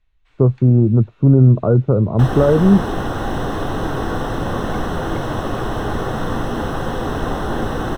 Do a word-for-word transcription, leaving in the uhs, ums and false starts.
dass sie mit zunehmendem Alter im Amt bleiben.